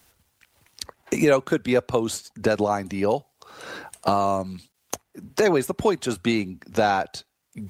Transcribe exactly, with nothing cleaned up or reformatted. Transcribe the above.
you know, could be a post-deadline deal. Um, anyways, the point just being that